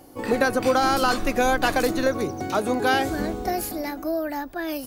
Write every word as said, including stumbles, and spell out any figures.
मिठाचा पुडा, लाल तिखट, आकाडी जिलेबी, अजून काय? तसला गोडा पाहिजे.